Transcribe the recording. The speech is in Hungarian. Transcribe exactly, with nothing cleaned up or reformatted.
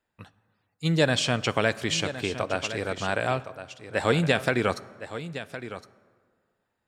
Ingyenesen csak a legfrissebb két adást éred már el, de ha ingyen felirat, de ha ingyen felirat,